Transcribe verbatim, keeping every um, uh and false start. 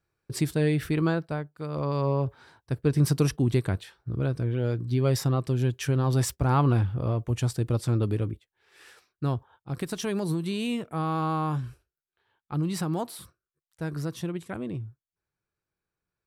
si v tej firme, tak, tak predtým sa trošku utekať. Dobre, takže dívaj sa na to, že čo je naozaj správne počas tej pracovnej doby robiť. No a keď sa človek moc nudí a, a nudí sa moc, tak začne robiť kraviny.